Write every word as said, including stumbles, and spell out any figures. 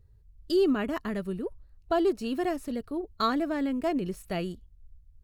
ఈ మడ అడవులు పలు జీవరాశులకు ఆలవాలంగా నిలుస్తాయి.